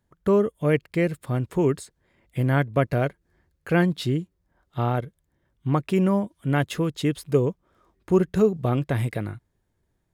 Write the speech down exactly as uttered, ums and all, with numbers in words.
Doctor ᱳᱭᱮᱴᱠᱮᱨ ᱯᱷᱟᱱᱯᱷᱩᱰᱚᱥ ᱚᱤᱱᱟᱴ ᱵᱟᱨᱟᱴ ᱠᱨᱟᱧᱡᱤ ᱟᱨ ᱢᱟᱠᱤᱱᱳ nacho chips ᱫᱚ ᱯᱩᱨᱴᱷᱟᱹ ᱵᱟᱝ ᱛᱟᱦᱮᱸᱠᱟᱱᱟ ᱾